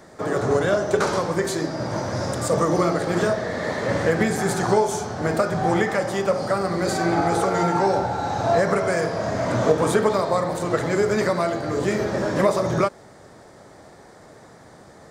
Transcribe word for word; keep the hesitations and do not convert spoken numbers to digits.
Την κατηγορία και το έχουμε αποδείξει στα προηγούμενα παιχνίδια. Εμείς δυστυχώς μετά την πολύ κακή ήττα που κάναμε μέσα στον Ιωνικό έπρεπε οπωσδήποτε να πάρουμε αυτό το παιχνίδι. Δεν είχαμε άλλη επιλογή. Ήμασταν με την πλάτη.